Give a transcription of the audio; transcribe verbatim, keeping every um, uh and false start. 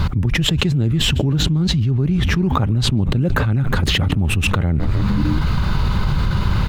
بہٕ چھُس أکِس نٔوِس سکوٗلس منٛز یہِ ؤری شروٗع کرنس مُتعلق ہنا خدشات محسوٗس کران